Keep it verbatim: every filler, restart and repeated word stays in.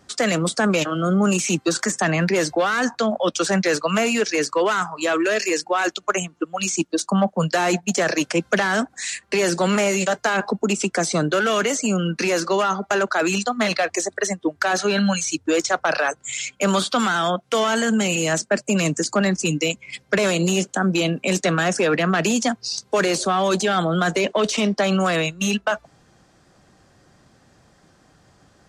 Tenemos también unos municipios que están en riesgo alto, otros en riesgo medio y riesgo bajo. Y hablo de riesgo alto, por ejemplo, municipios como Cunday, Villarrica y Prado, riesgo medio, Ataco, Purificación, Dolores, y un riesgo bajo, Palo Cabildo, Melgar, que se presentó un caso, y el municipio de Chaparral. Hemos tomado todas las medidas pertinentes con el fin de prevenir también el tema de fiebre amarilla. Por eso a hoy llevamos más de ochenta y nueve mil vacunas